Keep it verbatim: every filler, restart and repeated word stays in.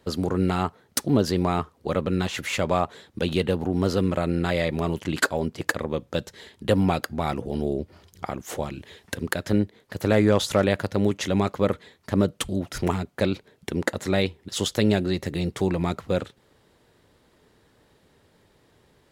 መዝሙርና ጡመ ዜማ ወረብና ሽብሸባ በየደብሩ መዘምራንና የሃይማኖት ሊቃውንት የቀረበበት ደማቅ በዓል ሆኖ አልፏል። ጥምቀትን ከተለያዩ የአውስትራሊያ ከተሞች ለማክበር ከመጡት መካከል ጥምቀት ላይ ለሶስተኛ ጊዜ ተገኝቶ ለማክበር